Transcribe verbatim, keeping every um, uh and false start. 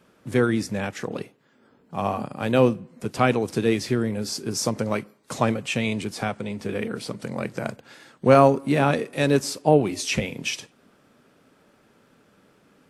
varies naturally. Uh, I know the title of today's hearing is, is something like climate change, it's happening today, or something like that. Well, yeah, and it's always changed.